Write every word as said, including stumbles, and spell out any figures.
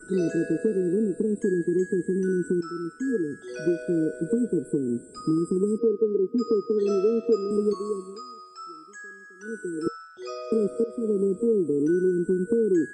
La plataforma democracia y los derechos humanos en Venezuela, dijo Jefferson. Más allá por el congresista estadounidense Mario Díaz-Balart, quien dijo en un comunicado a la esposa de Leopoldo, Lilian Tintori,